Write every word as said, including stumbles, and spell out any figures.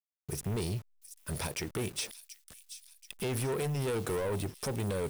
with me and Patrick Beach. If you're in the yoga world, you probably know